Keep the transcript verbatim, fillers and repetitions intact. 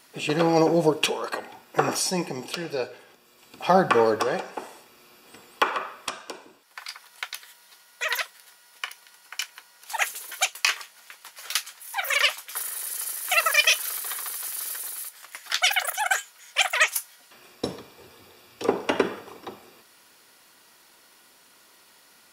Because you don't want to over torque them and sink them through the hardboard, right?